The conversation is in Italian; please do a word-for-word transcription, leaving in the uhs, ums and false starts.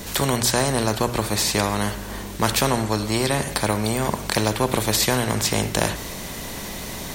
Tu non sei nella tua professione, ma ciò non vuol dire, caro mio, che la tua professione non sia in te.